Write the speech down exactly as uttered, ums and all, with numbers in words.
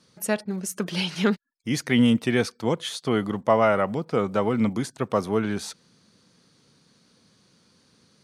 концертным выступлениям. Искренний интерес к творчеству и групповая работа довольно быстро позволили